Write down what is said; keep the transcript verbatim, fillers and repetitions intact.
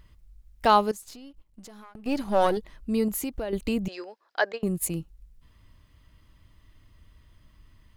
ਕਾਵਸਜੀ ਜਹਾਂਗੀਰ ਹਾਲ municipality ਦਿਓ ਅਧੀਨ ਸੀ.